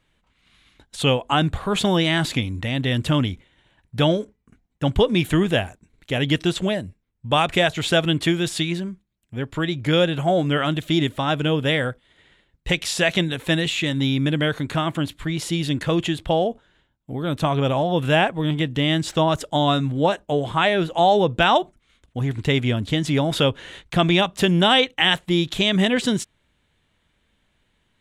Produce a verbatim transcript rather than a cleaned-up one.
So I'm personally asking Dan D'Antoni, don't don't put me through that. Got to get this win. Bobcats are seven and two this season. They're pretty good at home. They're undefeated, five and oh there. Picked second to finish in the Mid-American Conference preseason coaches poll. We're going to talk about all of that. We're going to get Dan's thoughts on what Ohio's all about. We'll hear from Tavion Kinsey also coming up tonight at the Cam Henderson